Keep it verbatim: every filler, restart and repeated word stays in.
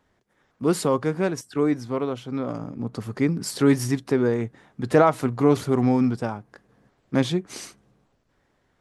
بص، هو كده كده الاسترويدز برضه عشان نبقى متفقين، الاسترويدز دي بتبقى ايه؟ بتلعب في الجروث هرمون بتاعك. ماشي.